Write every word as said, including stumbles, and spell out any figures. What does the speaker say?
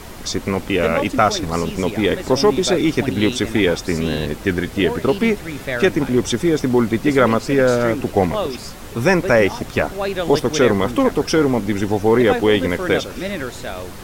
την οποία, η τάση μάλλον την οποία εκπροσώπησε, είχε την πλειοψηφία στην Κεντρική Επιτροπή και την πλειοψηφία στην πολιτική γραμματεία του κόμματος. Δεν τα έχει πια. Πώς το ξέρουμε αυτό? Το ξέρουμε από την ψηφοφορία που έγινε χθες